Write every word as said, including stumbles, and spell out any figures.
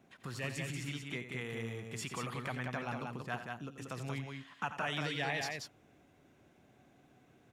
pues ya es difícil que, que, que psicológicamente hablando, pues ya estás muy atraído ya a eso.